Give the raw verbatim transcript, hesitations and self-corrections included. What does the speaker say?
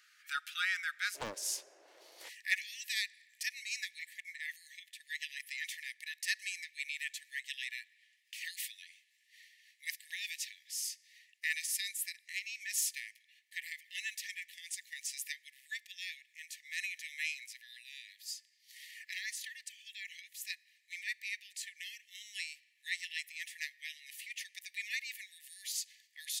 They're playing their business. And all that didn't mean that we couldn't ever hope to regulate the internet, but it did mean that we needed to regulate it carefully, with gravitas, and a sense that any misstep could have unintended consequences that would ripple out into many domains of our lives. And I started to hold out hopes that we might be able to not only regulate the internet well in the future, but that we might even reverse our